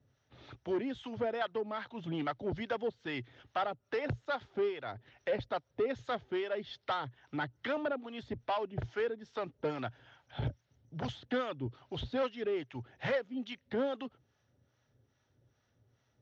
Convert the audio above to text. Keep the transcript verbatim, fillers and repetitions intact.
Por isso, o vereador Marcos Lima convida você para terça-feira. Esta terça-feira está na Câmara Municipal de Feira de Santana, buscando os seus direitos, reivindicando